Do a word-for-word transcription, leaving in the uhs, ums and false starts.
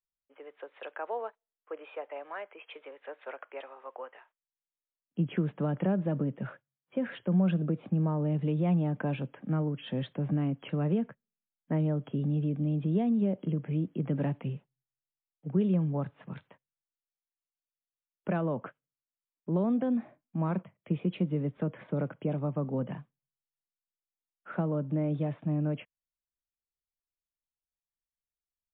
тысяча девятьсот сорокового по десятое мая тысяча девятьсот сорок первого года. И чувство отрад забытых, тех, что, может быть, немалое влияние окажут на лучшее, что знает человек, на мелкие невидные деяния любви и доброты. Уильям Уордсворт. Пролог. Лондон, март тысяча девятьсот сорок первого года. Холодная ясная ночь